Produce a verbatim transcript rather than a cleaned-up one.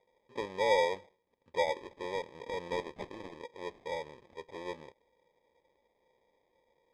the love God if they went and made a treaty with um with the Libyan.